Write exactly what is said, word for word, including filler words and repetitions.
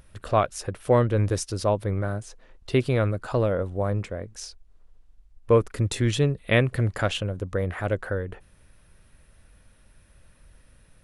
Clots had formed in this dissolving mass, taking on the color of wine dregs. Both contusion and concussion of the brain had occurred.